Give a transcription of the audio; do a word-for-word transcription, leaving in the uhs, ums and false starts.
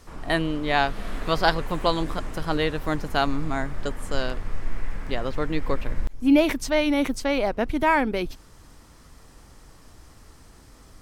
En ja, ik was eigenlijk van plan om te gaan leren voor een tentamen, maar dat, uh, ja, dat wordt nu korter. Die negen twee negen twee app, heb je daar een beetje